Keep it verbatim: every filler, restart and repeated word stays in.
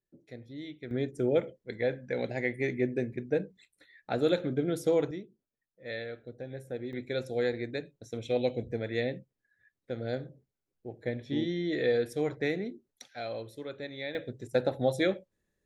كان في كمية صور بجد مضحكة ج- جدا جدا. عايز اقول لك من ضمن الصور دي، آه كنت انا لسه بيبي كده صغير جدا، بس ما شاء الله كنت مليان. تمام. وكان في مم. آه صور تاني، او صورة تاني، يعني كنت ساعتها في مصيف.